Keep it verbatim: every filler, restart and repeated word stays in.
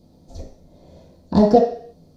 I've got